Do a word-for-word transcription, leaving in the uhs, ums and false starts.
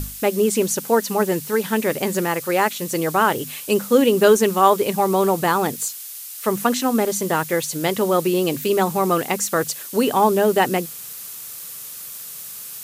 Magnesium supports more than three hundred enzymatic reactions in your body, including those involved in hormonal balance. From functional medicine doctors to mental well-being and female hormone experts, we all know that magnesium